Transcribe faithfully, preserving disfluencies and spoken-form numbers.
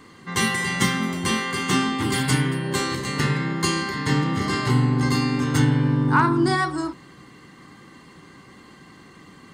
I've never